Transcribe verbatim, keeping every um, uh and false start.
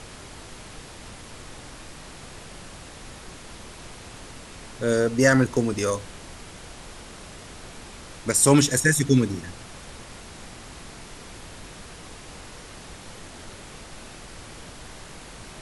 آه بيعمل كوميدي اه. بس هو مش اساسي كوميدي يعني.